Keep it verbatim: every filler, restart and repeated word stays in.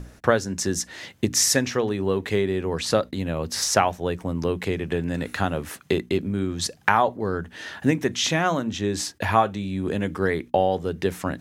presence is it's centrally located, or you know, it's South Lakeland located, and then it kind of it, it moves outward. I think the challenge is how do you integrate all the different